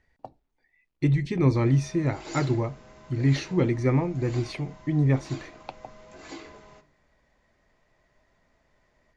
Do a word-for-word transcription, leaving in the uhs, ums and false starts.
Éduqué dans un lycée à Adoua, il échoue à l'examen d'admission universitaire.